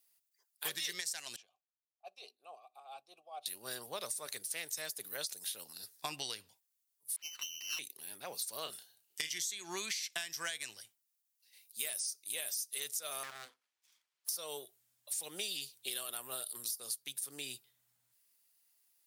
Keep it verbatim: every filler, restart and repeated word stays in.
Or did. did you miss out on the show? I did. No, I, I did watch it. Man, what a fucking fantastic wrestling show, man. Unbelievable. Great, man. That was fun. Did you see Roosh and Dragon Lee? Yes, yes. It's, uh, so for me, you know, and I'm, gonna, I'm just going to speak for me.